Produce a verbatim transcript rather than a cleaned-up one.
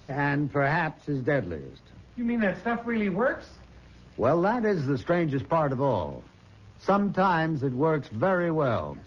And perhaps his deadliest. You mean that stuff really works? Well, that is the strangest part of all. Sometimes it works very well.